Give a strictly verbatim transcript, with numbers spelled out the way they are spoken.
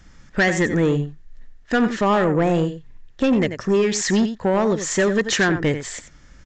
Presently, from far away, came the clear, sweet call of silver trumpets.